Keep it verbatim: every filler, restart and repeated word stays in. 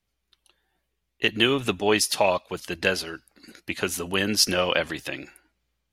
It knew of the boy's talk with the desert, because the winds know everything.